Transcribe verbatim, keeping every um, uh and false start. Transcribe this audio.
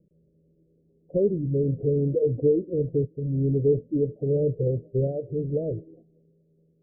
Cody maintained a great interest in the University of Toronto throughout his life.